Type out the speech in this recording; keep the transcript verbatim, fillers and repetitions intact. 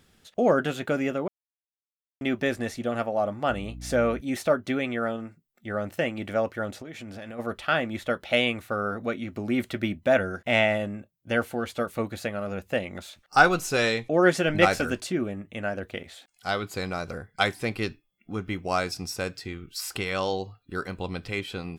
Or does it go the other way? New business, you don't have a lot of money, so you start doing your own your own thing, you develop your own solutions, and over time you start paying for what you believe to be better, and therefore start focusing on other things. I would say... Or is it a mix neither. of the two in, in either case? I would say neither. I think it would be wise instead to scale your implementation